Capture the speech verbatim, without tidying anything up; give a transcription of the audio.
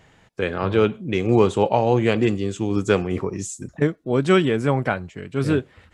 对，然后就领悟了说，哦，原来炼金术是这么一回事。欸、我就也这种感觉，就是